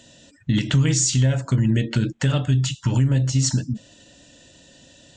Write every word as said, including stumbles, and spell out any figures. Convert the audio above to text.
Les touristes s'y lavent comme une méthode thérapeutique pour rhumatisme.